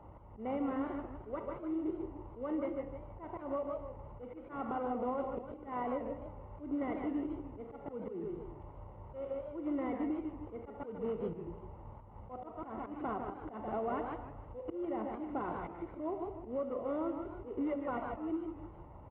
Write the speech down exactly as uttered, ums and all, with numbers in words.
Leyma waɗɗinde wonde sappo e fifa ballon d'or e hitande ujunnaje ɗiɗi e sappo e joyi e ujunnaje ɗiɗi e sappo e jeeɗiɗi o totta fifa Puskas Award o ira fifa Pro wodo onze e UEFA team